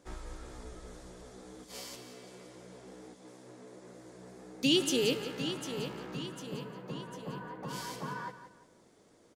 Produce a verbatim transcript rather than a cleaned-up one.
D J D J D J D J